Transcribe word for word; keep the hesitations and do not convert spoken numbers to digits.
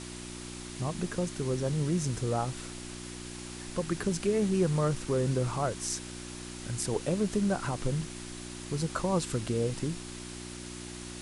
not because there was any reason to laugh, but because gaiety and mirth were in their hearts, and so everything that happened was a cause for gaiety.